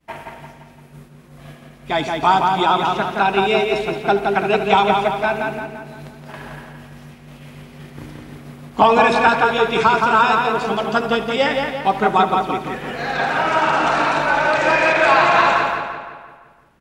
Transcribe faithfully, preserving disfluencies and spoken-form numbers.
क्या इस बात की आवश्यकता नहीं है, संकल्प करने की आवश्यकता नहीं? कांग्रेस का तो ये इतिहास रहा है कि वो समर्थन देती है और फिर वापस लेती है।